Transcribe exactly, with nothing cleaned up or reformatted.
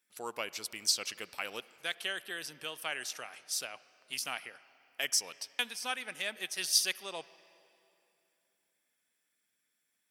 for by just being such a good pilot? That character is in Build Fighters Try, so he's not here. Excellent. And it's not even him, it's his sick little